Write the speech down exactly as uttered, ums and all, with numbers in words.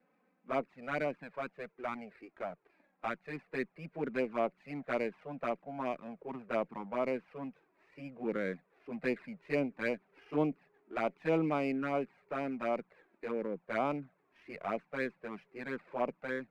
vaccinarea se face planificat. Aceste tipuri de vaccin care sunt acum în curs de aprobare sunt sigure, sunt eficiente, sunt la cel mai înalt standard european și asta este o știre foarte